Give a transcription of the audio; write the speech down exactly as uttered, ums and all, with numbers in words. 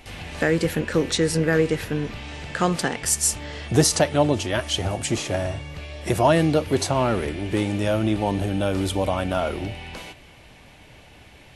Very different cultures and very different contexts. This technology actually helps you share. If I end up retiring being the only one who knows what I know,